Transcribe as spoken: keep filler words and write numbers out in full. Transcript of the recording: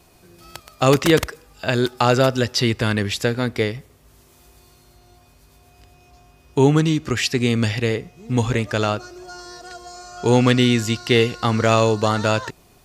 أوتيك الآزاد لتشيطان بشتاكان كي omni पृष्ठगे महरे मोहरें कलात omni जिके अमराओ बांदात